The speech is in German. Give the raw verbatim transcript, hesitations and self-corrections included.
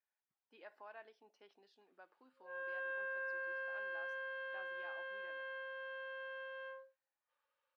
Die erforderlichen technischen Überprüfungen werden unverzüglich veranlasst, da Sie ja auch Niederländer